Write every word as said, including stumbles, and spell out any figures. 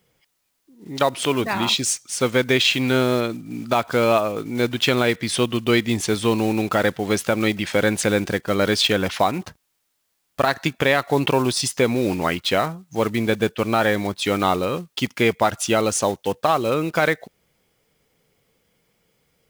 Absolut, da. Și să vede și în, dacă ne ducem la episodul doi din sezonul unu în care povesteam noi diferențele între călăresc și elefant. Practic preia controlul sistemul unu aici, vorbind de deturnare emoțională, chit că e parțială sau totală, în care